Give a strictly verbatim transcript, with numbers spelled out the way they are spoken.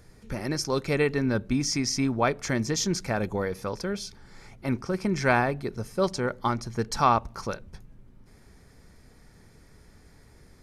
pen is located in the B C C Wipe Transitions category of filters, and click and drag the filter onto the top clip.